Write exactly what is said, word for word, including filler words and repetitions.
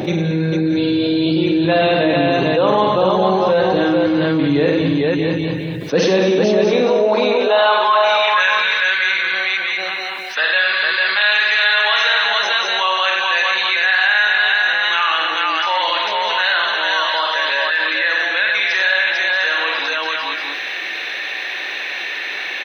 فشربوا منه إلا قليلا منهم فلما جاوزه والذين آمنوا معه قالوا لا طاقة لنا اليوم بجالوت